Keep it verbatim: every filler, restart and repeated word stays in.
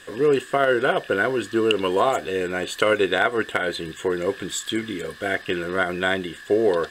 really fired up, and I was doing them a lot, and I started advertising for an open studio back in around ninety-four.